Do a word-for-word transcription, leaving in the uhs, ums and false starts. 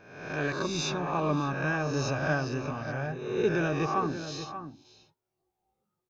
la Commission parlementaire des affaires étrangères et de la défense.